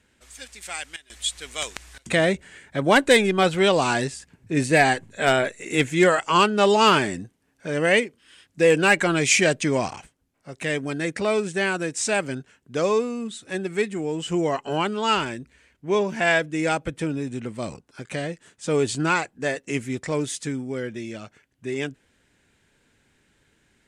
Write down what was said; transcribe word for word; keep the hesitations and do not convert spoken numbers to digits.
fifty-five minutes to vote. Okay. And one thing you must realize is that uh, if you're on the line, all right, they're not going to shut you off. Okay. When they close down at seven, those individuals who are online will have the opportunity to vote. Okay. So it's not that if you're close to where the, uh, the,